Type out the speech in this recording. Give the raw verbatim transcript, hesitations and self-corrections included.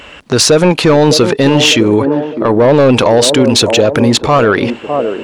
The seven kilns of Enshu are well known to all students of Japanese pottery.